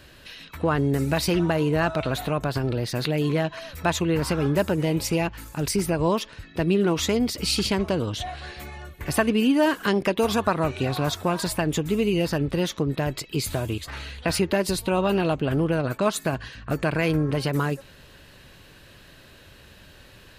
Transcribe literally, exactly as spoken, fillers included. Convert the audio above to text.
Quan va ser envaïda per les tropes angleses. La illa va assolir la seva independència el sis d'agost de mil nou-cents seixanta-dos. Està dividida en catorze parròquies, les quals estan subdividides en tres comtats històrics. Les ciutats es troben a la planura de la costa, al terreny de Jamaica.